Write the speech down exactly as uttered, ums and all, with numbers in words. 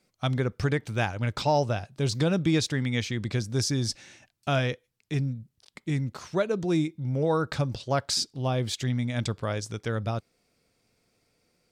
I'm going to predict that. I'm going to call that. There's going to be a streaming issue because this is a in, incredibly more complex live streaming enterprise that they're about.